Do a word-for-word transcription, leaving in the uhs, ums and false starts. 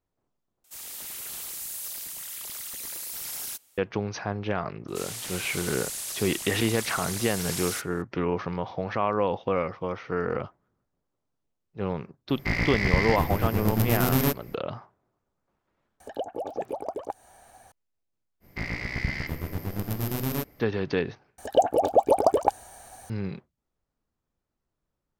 中餐这样子，就是就也是一些常见的，就是比如什么红烧肉，或者说是那种炖炖牛肉啊、红烧牛肉面啊什么的。对对对，嗯。